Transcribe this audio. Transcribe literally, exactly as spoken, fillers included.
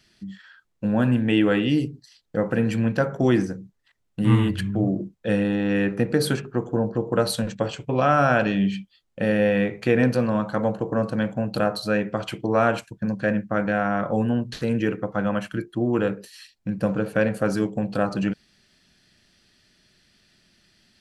um ano e meio aí, eu aprendi muita coisa. E, Uhum. tipo, é, tem pessoas que procuram procurações particulares, é, querendo ou não, acabam procurando também contratos aí particulares, porque não querem pagar ou não têm dinheiro para pagar uma escritura, então preferem fazer o contrato de